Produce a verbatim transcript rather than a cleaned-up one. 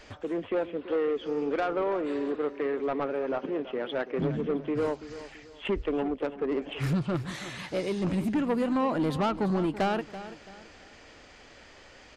La experiencia siempre es un grado y yo creo que es la madre de la ciencia, o sea que en ese sentido sí tengo mucha experiencia. En principio el gobierno les va a comunicar